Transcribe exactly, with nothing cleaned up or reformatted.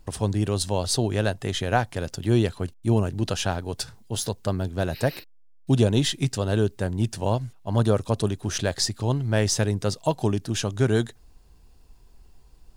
profondírozva a szó jelentésén rá kellett, hogy jöjjek, hogy jó nagy butaságot osztottam meg veletek, ugyanis itt van előttem nyitva a Magyar Katolikus Lexikon, mely szerint az akolitus a görög